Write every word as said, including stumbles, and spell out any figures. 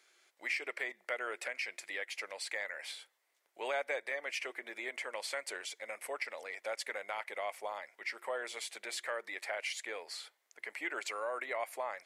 We should have paid better attention to the external scanners. We'll add that damage token to the internal sensors, and unfortunately, that's going to knock it offline, which requires us to discard the attached skills. The computers are already offline,